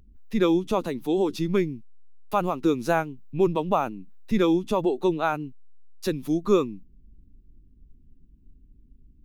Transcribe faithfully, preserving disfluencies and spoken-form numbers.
thi đấu cho Thành phố Hồ Chí Minh. Phan Hoàng Tường Giang, môn bóng bàn, thi đấu cho Bộ Công an. Trần Phú Cường,